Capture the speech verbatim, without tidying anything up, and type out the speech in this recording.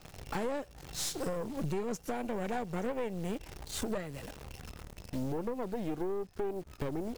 අය දේවස්ථානට වඩා බර වෙන්නේ සුබෑදලා. මොනවද යුරෝපයෙන් පැමිණි